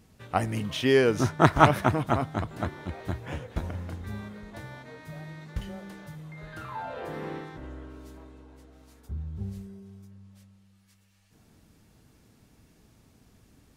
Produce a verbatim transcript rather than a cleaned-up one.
I mean, cheers.